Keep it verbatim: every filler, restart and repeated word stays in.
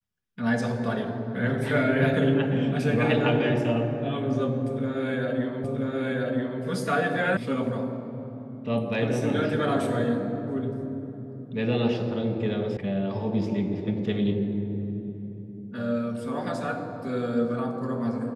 انا عايز احط عليهم، فاهم؟ فيعني عشان روح كده. الحماس اه. اه بالظبط، آه يعني آه يعني فزت عليه فعلا عشان افرح. طب بس بعيدا عن دلوقتي بلعب الشطرنج، شويه. قول. بعيدا عن الشطرنج كده مثلا كهوبيز ليك بتحب تعمل ايه؟ آه بصراحه ساعات آه بلعب كوره مع زمايلي.